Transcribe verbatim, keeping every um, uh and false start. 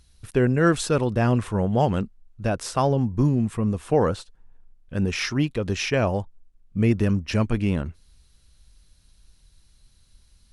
If their nerves settle down for a moment, that solemn boom from the forest and the shriek of the shell made them jump again.